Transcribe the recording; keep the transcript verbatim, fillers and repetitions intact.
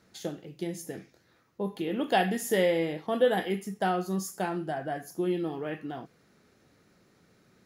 against them. Okay, look at this uh, one hundred eighty thousand scam that, that's going on right now.